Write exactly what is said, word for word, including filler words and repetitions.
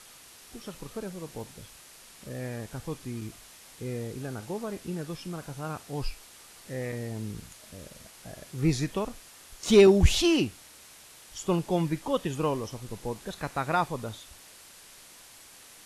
που σας προσφέρει αυτό το podcast. Ε, καθότι ε, η Λένα Γκόβαρη είναι εδώ σήμερα καθαρά ως ε, ε, ε, visitor και ουχή στον κομβικό της ρόλο σε αυτό το podcast, καταγράφοντας